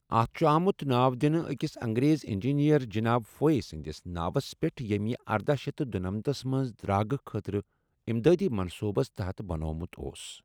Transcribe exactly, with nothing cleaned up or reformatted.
اَتھ چھُ آمُت ناو دِنہٕ أکِس انگریز انجینئر جناب فوئے سٕنٛدِس ناوَس پٮ۪ٹھ ییٚمۍ یہِ ارداہ شیتھ دُنمتھَ منٛز درٚاگہٕ خٲطرٕ اِمدٲدی منصوبَس تحت بنوومُت اوس۔